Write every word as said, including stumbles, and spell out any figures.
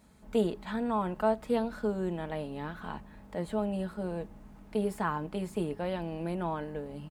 ติถ้านอนก็เที่ยงคืนอะไรอย่างเงี้ยค่ะแต่ช่วงนี้คือตีสามตีสี่ก็ยังไม่นอนเลย